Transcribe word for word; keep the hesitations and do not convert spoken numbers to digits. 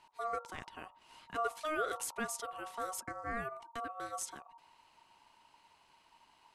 He looked at her, and the flora expressed in her face alarmed and amazed him.